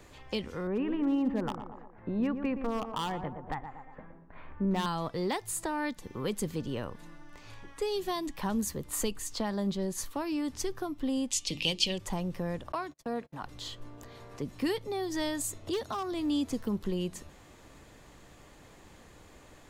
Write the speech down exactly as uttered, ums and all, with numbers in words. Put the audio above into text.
It really means a lot. You people are the best. Now let's start with the video. The event comes with six challenges for you to complete to get your tankard or third notch. The good news is you only need to complete